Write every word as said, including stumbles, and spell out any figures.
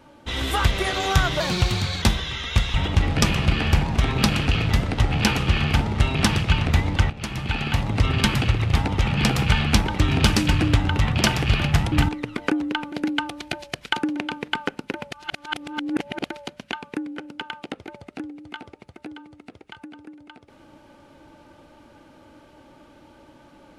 Fucking love it.